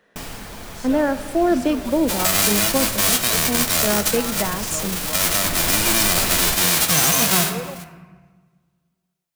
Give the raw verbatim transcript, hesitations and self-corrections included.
And there are four big bulldogs in the courtyard, and there are big bats and